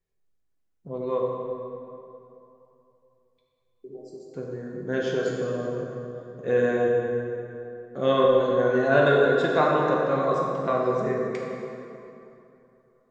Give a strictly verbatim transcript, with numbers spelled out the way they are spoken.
والله. تانية. ماشي يا اسطى. اه. آه، يعني انا شلت على النقطة بتاع انا اصلا كنت عاوز ازيدك.